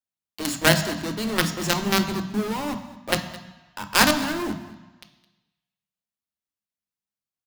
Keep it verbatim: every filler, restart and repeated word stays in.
is rest a good thing, or is, is Elmore going to cool off? Like, I, I don't know.